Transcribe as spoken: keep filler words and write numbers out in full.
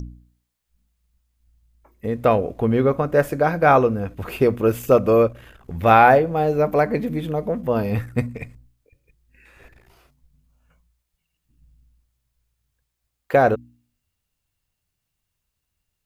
Então, comigo acontece gargalo, né? Porque o processador vai, mas a placa de vídeo não acompanha. Cara,